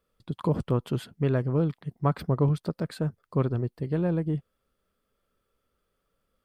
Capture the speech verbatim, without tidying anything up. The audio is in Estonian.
kohtuotsus, millega võlgnik maksma kohustatakse, korda mitte kellelegi